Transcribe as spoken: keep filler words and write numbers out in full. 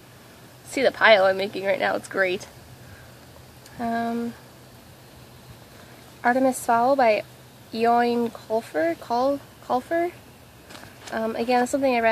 See the pile I'm making right now, it's great. Um, Artemis Fowl by Eoin Colfer. Col Colfer. Um, again, something I read